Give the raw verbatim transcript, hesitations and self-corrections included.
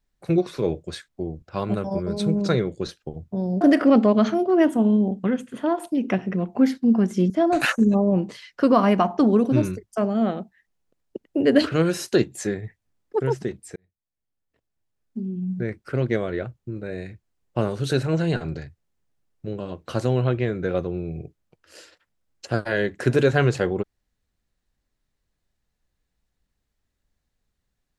콩국수가 먹고 싶고 다음날 보면 어, 청국장이 먹고 싶어. 어. 근데 그건 너가 한국에서 어렸을 때 살았으니까 그게 먹고 싶은 거지. 태어났으면 그거 아예 맛도 모르고 살 수도 음, 있잖아. 근데 나, 그럴 수도 있지. 그럴 수도 있지. 음, 네, 그러게 말이야. 근데 아, 나 솔직히 상상이 안 돼. 뭔가 가정을 하기에는 내가 너무 잘 그들의 삶을 잘 모르.